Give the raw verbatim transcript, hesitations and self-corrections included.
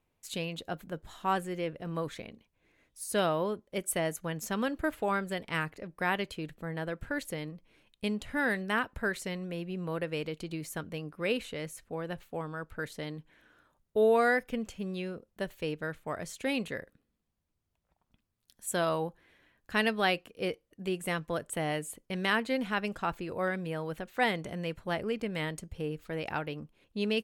exchange of the positive emotion. So it says, when someone performs an act of gratitude for another person, in turn, that person may be motivated to do something gracious for the former person or continue the favor for a stranger. So kind of like it, the example it says, imagine having coffee or a meal with a friend and they politely demand to pay for the outing. You may